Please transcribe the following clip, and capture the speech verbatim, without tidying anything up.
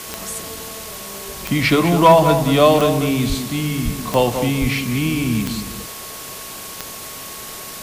پیش رو راه دیار نیستی کافیش نیست.